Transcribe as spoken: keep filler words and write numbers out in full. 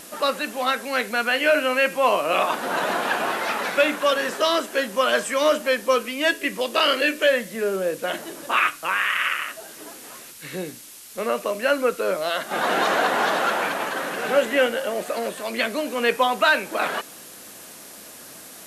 Passer pour un con avec ma bagnole, j'en ai pas, alors. Je paye pas d'essence, je paye pas d'assurance, je paye pas de vignette, puis pourtant j'en ai fait les kilomètres, hein. On entend bien le moteur, hein. Moi je dis, on, on, on se rend bien compte qu'on n'est pas en panne, quoi.